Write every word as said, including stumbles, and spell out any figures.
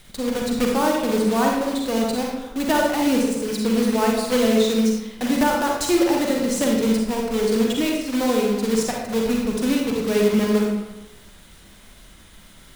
told him to provide for his wife and daughter without any assistance from his wife's relations, and without that too evident descent into pauperism which makes it annoying to respectable people to live with a grave memory.